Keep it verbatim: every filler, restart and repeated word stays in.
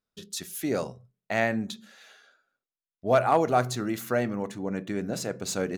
to feel. And what I would like to reframe and what we want to do in this episode